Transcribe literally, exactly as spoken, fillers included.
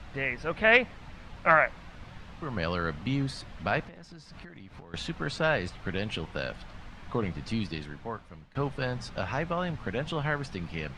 days, okay? Alright. Mailer abuse bypasses security for supersized credential theft. According to Tuesday's report from Cofense, a high-volume credential harvesting campaign